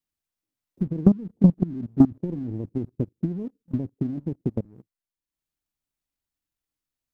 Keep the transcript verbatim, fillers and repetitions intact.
Supervisa els continguts d'informes de prospectiva dels comerços superiors.